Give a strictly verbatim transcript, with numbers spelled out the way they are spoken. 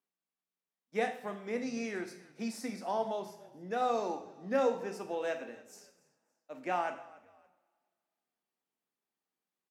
Yet for many years, he sees almost no, no visible evidence of God